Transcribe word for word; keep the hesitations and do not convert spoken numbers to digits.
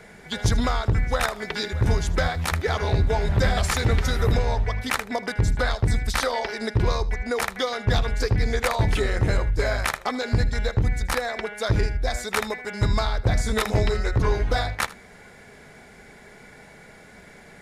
Get your mind around and get it pushed back. Y'all don't want that. I send them to the mall while keeping my bitches bouncing for sure. In the club with no gun, got them taking it off. Can't help that. I'm that nigga that puts it down once I hit. That's it, I'm up in the mind, that's it, I'm home in the throwback.